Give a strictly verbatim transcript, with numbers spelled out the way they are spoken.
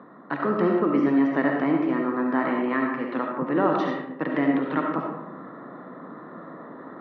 Al contempo bisogna stare attenti a non andare neanche troppo veloce, perdendo troppa